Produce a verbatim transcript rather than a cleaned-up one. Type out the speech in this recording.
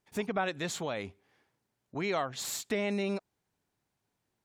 Think about it this way. We are standing